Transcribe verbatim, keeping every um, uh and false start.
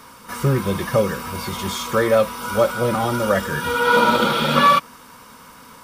through the decoder. This is just straight up what went on the record.